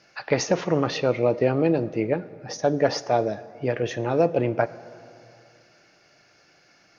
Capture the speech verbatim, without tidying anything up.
Aquesta formació relativament antiga ha estat gastada i erosionada per impactes.